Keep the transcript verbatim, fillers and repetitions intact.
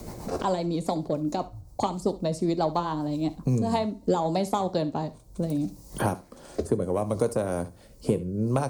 อะไรมีส่งผลกับความสุขในชีวิตเราบ้างอะไรเงี้ยเพื่อให้เราไม่เศร้าเกินไปอะไรเงี้ยครับคือหมายความว่ามันก็จะเห็นมาก